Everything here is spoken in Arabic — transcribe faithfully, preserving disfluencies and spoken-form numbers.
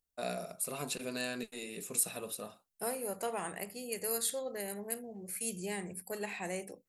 آه، بصراحة أنا شايف إنها يعني فرصة حلوة بصراحة. ايوه طبعا اكيد، هو شغل مهم ومفيد يعني في كل حالاته.